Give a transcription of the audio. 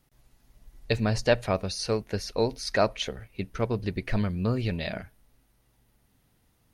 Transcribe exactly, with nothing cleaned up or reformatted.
If my stepfather sold this old sculpture, he'd probably become a millionaire.